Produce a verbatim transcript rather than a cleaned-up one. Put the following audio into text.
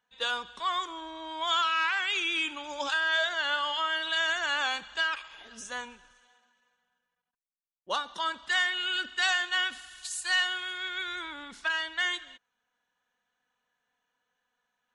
تقر عينها ولا تحزن وقتلت نفسا فنجيت